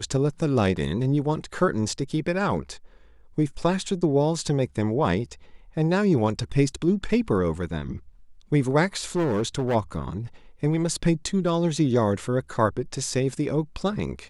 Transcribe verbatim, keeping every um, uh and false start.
to let the light in and you want curtains to keep it out. We've plastered the walls to make them white, and now you want to paste blue paper over them. We've waxed floors to walk on, and we must pay two dollars a yard for a carpet to save the oak plank.